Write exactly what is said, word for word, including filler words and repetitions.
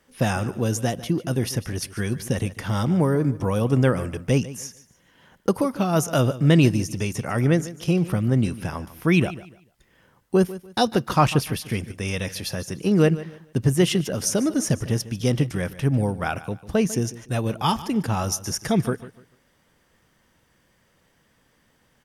found was that two other separatist groups that had come were embroiled in their own debates. The core cause of many of these debates and arguments came from the newfound freedom. Without the cautious restraint that they had exercised in England, the positions of some of the separatists began to drift to more radical places that would often cause discomfort